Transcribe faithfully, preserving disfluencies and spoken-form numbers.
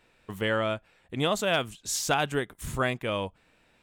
Rivera, and you also have Cedric Franco.